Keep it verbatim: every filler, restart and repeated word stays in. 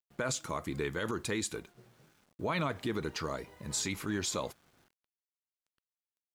best coffee they've ever tasted. Why not give it a try and see for yourself?